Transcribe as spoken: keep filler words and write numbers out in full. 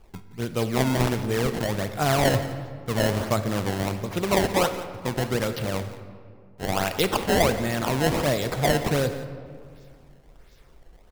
The, the one line of lyrics, I was like, oh, they've all been fucking overwhelmed. But for the most part, I think they did okay. Uh, it's hard, man. I will say, it's hard to...